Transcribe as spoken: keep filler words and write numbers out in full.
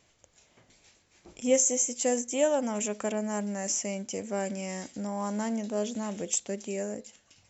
если сейчас сделано уже коронарное sentir вание но она не должна быть что делать